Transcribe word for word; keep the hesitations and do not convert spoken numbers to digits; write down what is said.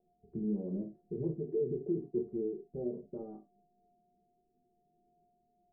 opinione, e forse ed è questo che porta